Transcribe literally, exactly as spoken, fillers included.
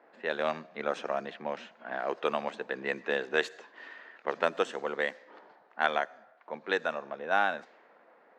Castilla y León y los organismos eh, autónomos dependientes de esta. Por tanto, se vuelve a la completa normalidad.